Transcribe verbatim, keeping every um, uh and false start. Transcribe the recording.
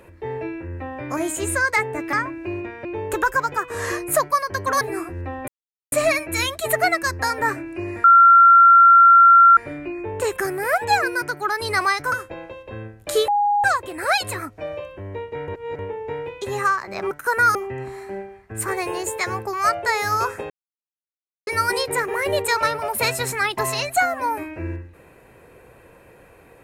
美味しそうだったか？ってバカバカ、そこのところの全然気づかなかったんだ。てかなんであんなところに名前が気づくわけないじゃん。いやでもかな、それにしても困ったよ。うちのお兄ちゃん毎日甘いもの摂取しないと死んじゃうもん。